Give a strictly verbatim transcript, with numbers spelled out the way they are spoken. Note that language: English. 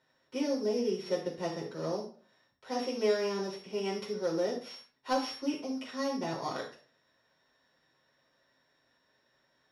"Dear lady," said the peasant girl, pressing Mariana's hand to her lips, "how sweet and kind thou art!"